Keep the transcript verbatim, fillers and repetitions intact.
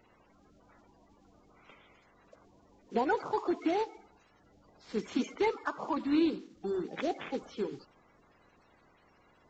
D'un autre côté, ce système a produit une répression.